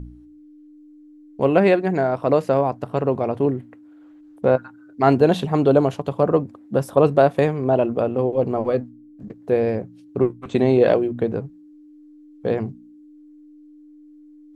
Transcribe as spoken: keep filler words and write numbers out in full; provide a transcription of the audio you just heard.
والله يا ابني احنا خلاص اهو على التخرج على طول. فما عندناش الحمد لله مشروع تخرج، بس خلاص بقى فاهم ملل بقى اللي هو المواد بت- روتينية قوي وكده. فاهم.